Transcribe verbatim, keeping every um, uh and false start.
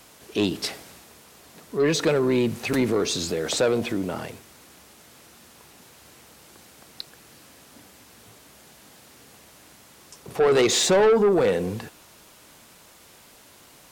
eight. We're just going to read three verses there, seven through nine. For they sow the wind